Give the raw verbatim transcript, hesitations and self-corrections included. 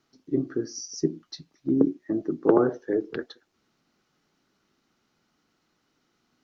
Imperceptibly, and the boy felt better.